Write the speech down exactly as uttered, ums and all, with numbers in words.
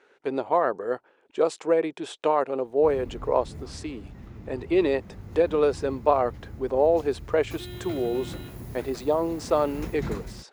in the harbor, just ready to start on a voyage across the sea, and in it Daedalus embarked with all his precious tools and his young son Icarus.